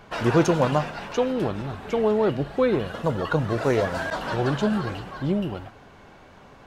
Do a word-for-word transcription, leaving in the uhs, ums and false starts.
你会中文吗？中文啊，中文我也不会耶。那我更不会呀。我们中文、英文。